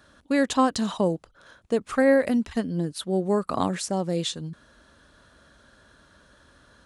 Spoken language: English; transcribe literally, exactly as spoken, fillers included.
We are taught to hope that prayer and penitence will work our salvation.